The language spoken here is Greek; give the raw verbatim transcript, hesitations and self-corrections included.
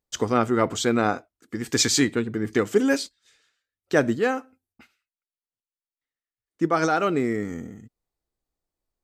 σκοθώ να φύγω από σένα επειδή φταίς εσύ και όχι επειδή φταίει ο Fearless, και αντιγεία την παγλαρώνει